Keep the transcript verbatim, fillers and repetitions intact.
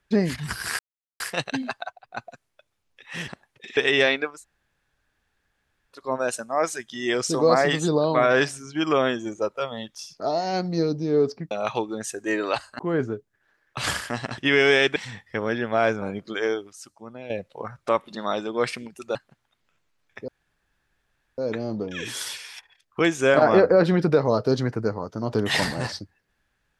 Sim. E ainda você conversa, nossa, que eu Você sou gosta do mais, vilão. mais dos vilões, exatamente. Ah, meu Deus, que A arrogância dele lá. coisa. E eu ainda. É bom demais, mano. Inclu- O Sukuna é, porra, top demais. Eu gosto muito da. Caramba, meu. Pois é, Ah, eu, mano. eu admito a derrota, eu admito a derrota. Não teve como essa.